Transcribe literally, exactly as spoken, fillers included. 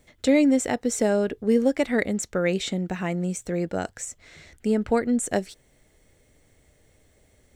During this episode, we look at her inspiration behind these three books, the importance of